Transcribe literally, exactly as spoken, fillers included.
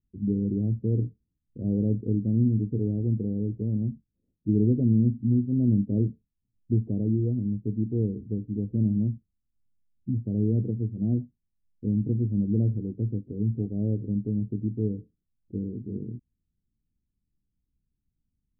deberías hacer ahora, ahorita mismo, entonces lo vas a controlar del todo, ¿no? Yo creo que también es muy fundamental buscar ayuda en este tipo de, de situaciones, ¿no? Buscar ayuda profesional, de un profesional de la salud que se esté enfocado de pronto en este tipo de, de, de,